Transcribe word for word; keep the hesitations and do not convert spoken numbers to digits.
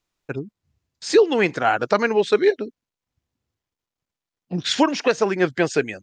Se ele não entrar, eu também não vou saber. Porque se formos com essa linha de pensamento,